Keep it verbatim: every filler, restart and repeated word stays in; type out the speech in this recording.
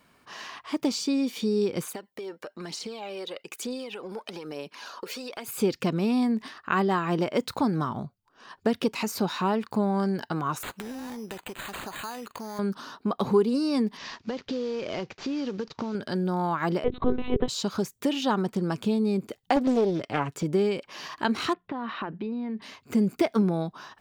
هذا الشي في يسبب مشاعر كتير مؤلمة، وفي يأثر كمان على علاقتكن معه. بركي تحسّوا حالكن معصبين، بركي تحسّوا حالكن مقهورين، بركي كتير بدكن إنّو علاقتكن مع هيدا الشخص ترجع متل ما كانت قبل الاعتداء، أم حتّى حابين تنتقموا